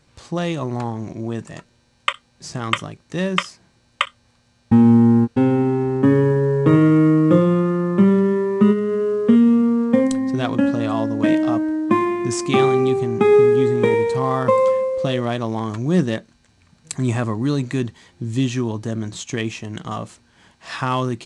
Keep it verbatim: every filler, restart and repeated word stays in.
play along with it. Sounds like this. So that would play all the way up. The scaling, you can, using your guitar, play right along with it, and you have a really good visual demonstration of how the